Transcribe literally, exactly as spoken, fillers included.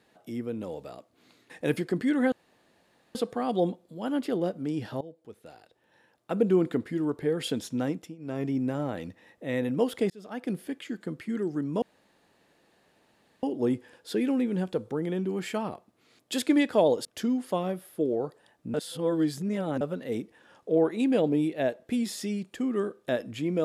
even know about. And if your computer has a problem, why don't you let me help with that? I've been doing computer repair since nineteen ninety-nine, and in most cases, I can fix your computer remotely, so you don't even have to bring it into a shop. Just give me a call. It's two five four, nine seven eight, or email me at p c tutor at gmail dot com.